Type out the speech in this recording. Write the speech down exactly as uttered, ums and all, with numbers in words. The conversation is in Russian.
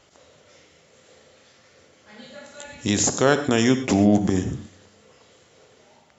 искать на ютубе